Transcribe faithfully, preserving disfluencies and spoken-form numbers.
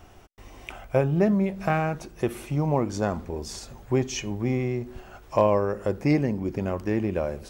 Uh, let me add a few more examples which we are uh, dealing with in our daily lives.